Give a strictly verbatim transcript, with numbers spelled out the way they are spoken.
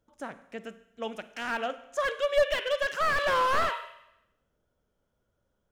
จากแกจะลงจากคานแล้วฉันก็มีโอกาสลงจากคานเหรอ